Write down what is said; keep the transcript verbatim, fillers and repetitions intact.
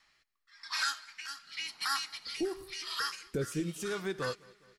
Da sind sie ja wieder.